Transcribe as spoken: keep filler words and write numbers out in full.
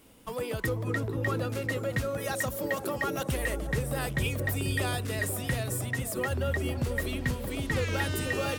àwọn èèyàn tó burúkú wọn lọ méje méje ó yà sọ fún wọn kọ́ máa lọ kẹrẹ̀. It's a gifty and a C L C, this one no be movie movie tó bá ti wọ́n.